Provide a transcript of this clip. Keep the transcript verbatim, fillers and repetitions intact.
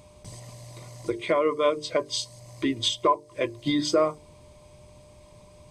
The caravans had been stopped at Giza.